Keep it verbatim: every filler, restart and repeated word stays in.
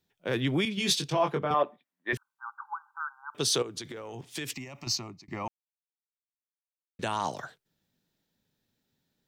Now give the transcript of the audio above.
Uh, we used to talk about twenty, thirty episodes ago, fifty episodes ago, dollar.